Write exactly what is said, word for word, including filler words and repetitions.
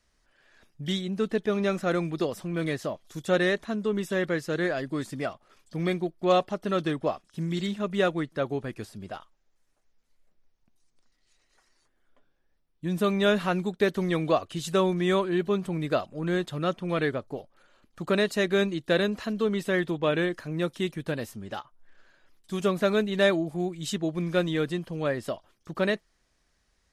미 인도태평양 사령부도 성명에서 두 차례의 탄도미사일 발사를 알고 있으며 동맹국과 파트너들과 긴밀히 협의하고 있다고 밝혔습니다. 윤석열 한국 대통령과 기시다 후미오 일본 총리가 오늘 전화통화를 갖고 북한의 최근 잇따른 탄도미사일 도발을 강력히 규탄했습니다. 두 정상은 이날 오후 이십오 분간 이어진 통화에서 북한의